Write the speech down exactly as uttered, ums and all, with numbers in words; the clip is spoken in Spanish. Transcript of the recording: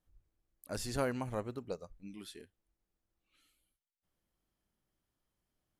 Así se va a ir más rápido tu plata, inclusive.